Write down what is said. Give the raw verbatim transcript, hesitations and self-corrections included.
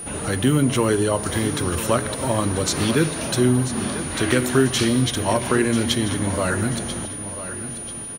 I do enjoy the opportunity to reflect on what's needed to, to get through change, to operate in a changing environment.